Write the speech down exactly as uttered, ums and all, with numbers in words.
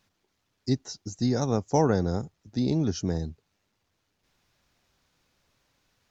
It's the other foreigner, the Englishman.